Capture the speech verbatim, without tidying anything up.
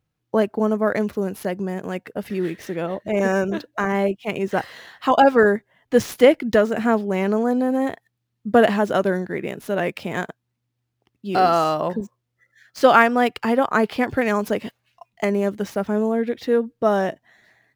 like, one of our influence segment, like, a few weeks ago, and I can't use that. However, the stick doesn't have lanolin in it, but it has other ingredients that I can't use, Oh. 'cause so I'm like, I don't I can't pronounce, like, any of the stuff I'm allergic to, but